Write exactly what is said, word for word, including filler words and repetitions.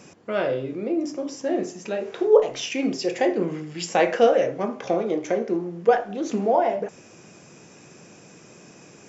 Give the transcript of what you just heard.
right it makes no sense it's like two extremes you're trying to recycle at one point and trying to what use more at